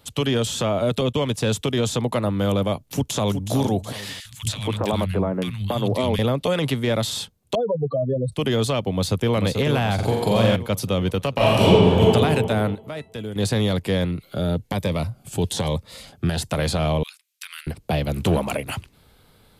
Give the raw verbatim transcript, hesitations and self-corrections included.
studiossa, tuomitsee studiossa mukanamme oleva futsal-guru, futsal-ammattilainen Panu Autio. Meillä on toinenkin vieras toivon mukaan vielä studioon saapumassa. Tilanne elää koko ajan. Katsotaan mitä tapahtuu. Mutta lähdetään väittelyyn ja sen jälkeen äh, pätevä futsal-mestari saa olla tämän päivän tuomarina.